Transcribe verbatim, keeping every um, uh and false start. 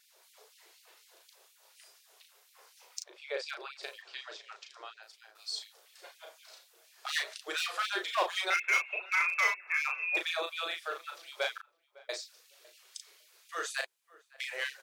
If you guys have lights on your cameras, you don't have to turn them on, that's fine. Okay, without further ado, I'll bring up the availability for the month of November. Guys, first, here.